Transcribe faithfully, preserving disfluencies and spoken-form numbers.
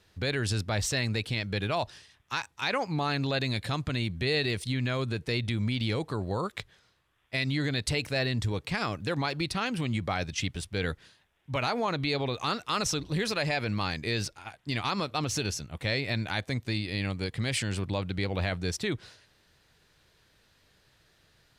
bidders is by saying they can't bid at all. I, I don't mind letting a company bid if you know that they do mediocre work and you're going to take that into account. There might be times when you buy the cheapest bidder, but I want to be able to, on, honestly, here's what I have in mind is, uh, you know, I'm a, I'm a citizen, okay? And I think the, you know, the commissioners would love to be able to have this too.